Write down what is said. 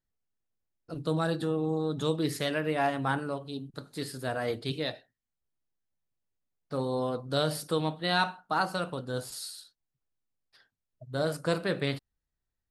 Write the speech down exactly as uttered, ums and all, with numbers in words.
तुम्हारी जो जो भी सैलरी आए, मान लो कि पच्चीस हजार आए, ठीक है। तो दस तुम अपने आप पास रखो, दस दस घर पे भेज